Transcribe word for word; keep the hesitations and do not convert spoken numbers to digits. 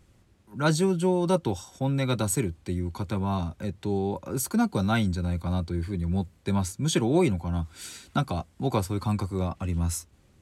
ラジオ上だと本音が出せるっていう方は、えっと、少なくはないんじゃないかなというふうに思ってます。むしろ多いのかな。なんか僕はそういう感覚があります。